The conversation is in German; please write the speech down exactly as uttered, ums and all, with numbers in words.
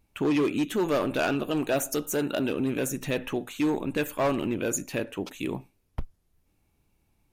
Toyo Ito war unter anderem Gastdozent an der Universität Tokio und der Frauen-Universität Tokio.